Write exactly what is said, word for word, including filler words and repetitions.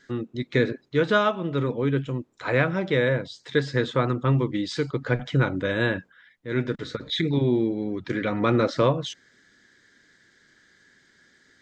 음, 이렇게 여자분들은 오히려 좀 다양하게 스트레스 해소하는 방법이 있을 것 같긴 한데, 예를 들어서 친구들이랑 만나서